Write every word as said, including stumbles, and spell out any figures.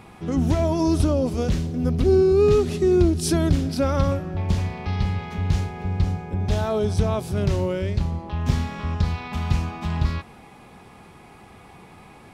It rolls over and the blue hue turns on, and now he's off and away.